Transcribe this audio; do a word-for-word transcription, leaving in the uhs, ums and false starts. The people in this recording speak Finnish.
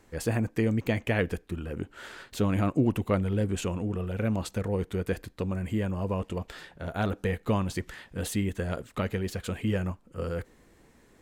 Ja sehän ei ole mikään käytetty levy. Se on ihan uutukainen levy, se on uudelleen remasteroitu ja tehty tuommoinen hieno avautuva L P-kansi siitä, ja kaiken lisäksi on hieno